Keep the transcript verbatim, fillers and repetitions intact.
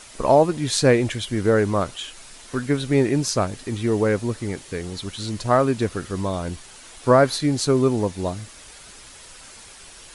but all that you say interests me very much, for it gives me an insight into your way of looking at things, which is entirely different from mine, for I have seen so little of life.